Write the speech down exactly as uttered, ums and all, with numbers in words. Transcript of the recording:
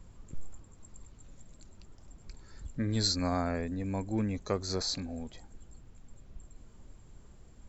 не знаю не могу никак заснуть